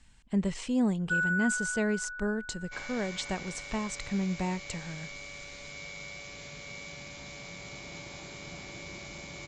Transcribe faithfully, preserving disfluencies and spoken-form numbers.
and the feeling gave a necessary spur to the courage that was fast coming back to her.